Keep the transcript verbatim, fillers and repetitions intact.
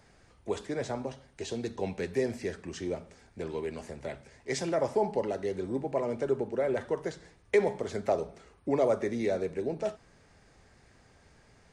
Cuestiones ambas que son de competencia exclusiva del Gobierno central. Esa es la razón por la que desde el Grupo Parlamentario Popular en las Cortes hemos presentado una batería de preguntas